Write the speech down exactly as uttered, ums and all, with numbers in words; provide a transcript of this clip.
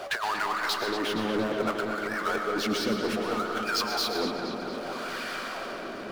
Explanation of what happened up in the event, as you said before, is also